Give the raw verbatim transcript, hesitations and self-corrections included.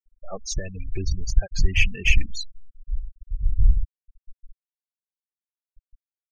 outstanding business taxation issues.